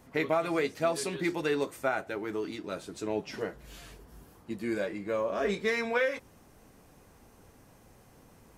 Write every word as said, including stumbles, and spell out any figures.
Hey, by the way, tell some people they look fat. That way they'll eat less. It's an old trick. You do that. You go, oh, you gain weight?